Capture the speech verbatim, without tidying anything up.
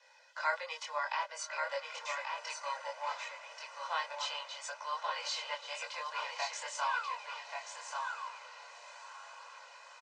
Carbon into our atmosphere that contribute to global warming. Climate change is a global issue that negatively affects us all.